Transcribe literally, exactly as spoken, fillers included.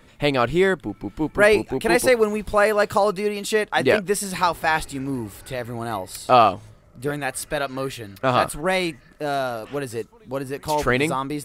hang out here, boop, boop, boop, right? Boop, boop, Can boop, I say boop. when we play like Call of Duty and shit, I yeah. think this is how fast you move to everyone else. Oh. During that sped up motion. Uh-huh. That's Ray, uh, what is it? What is it called? Training? Zombies.